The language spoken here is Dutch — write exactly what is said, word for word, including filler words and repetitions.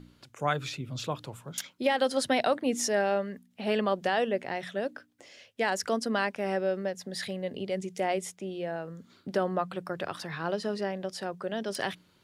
de privacy van slachtoffers? Ja, dat was mij ook niet uh, helemaal duidelijk eigenlijk. Ja, het kan te maken hebben met misschien een identiteit die uh, dan makkelijker te achterhalen zou zijn. Dat zou kunnen. Dat is eigenlijk